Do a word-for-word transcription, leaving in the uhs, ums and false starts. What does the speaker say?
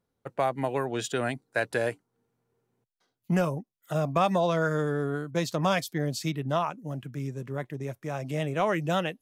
what Bob Mueller was doing that day? No. Uh, Bob Mueller, based on my experience, he did not want to be the director of the F B I again. He'd already done it